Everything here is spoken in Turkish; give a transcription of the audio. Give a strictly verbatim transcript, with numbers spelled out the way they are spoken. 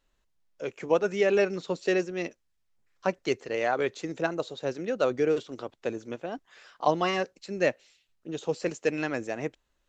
E, Küba'da diğerlerinin sosyalizmi hak getire ya. Böyle Çin falan da sosyalizm diyor da görüyorsun kapitalizmi falan. Almanya için de önce sosyalist denilemez yani. Hep